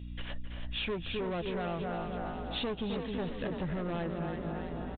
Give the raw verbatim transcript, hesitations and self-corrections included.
shrieked Shulatrell, shaking his fist at the horizon.